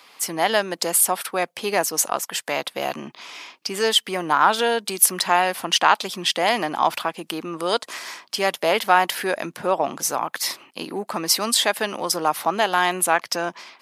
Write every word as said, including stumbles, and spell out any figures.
mit der Software Pegasus ausgespäht werden. Diese Spionage, die zum Teil von staatlichen Stellen in Auftrag gegeben wird, die hat weltweit für Empörung gesorgt. E U-Kommissionschefin Ursula von der Leyen sagte,